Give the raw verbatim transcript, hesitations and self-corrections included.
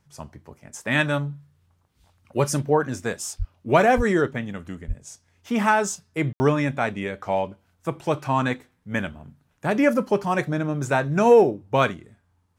Some people can't stand him. What's important is this. Whatever your opinion of Dugin is, he has a brilliant idea called the Platonic minimum. The idea of the Platonic minimum is that nobody,